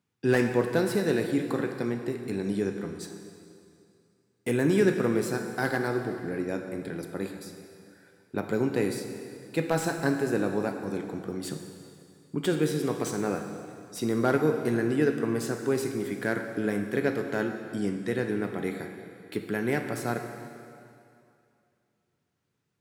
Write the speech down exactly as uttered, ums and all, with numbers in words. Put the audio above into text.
La importancia de elegir correctamente el anillo de promesa. El anillo de promesa ha ganado popularidad entre las parejas. La pregunta es, ¿qué pasa antes de la boda o del compromiso? Muchas veces no pasa nada. Sin embargo, el anillo de promesa puede significar la entrega total y entera de una pareja que planea pasar